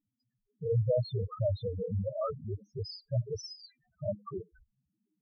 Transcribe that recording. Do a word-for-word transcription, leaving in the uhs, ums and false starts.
There is also a crossover into art with this Compass Concrete.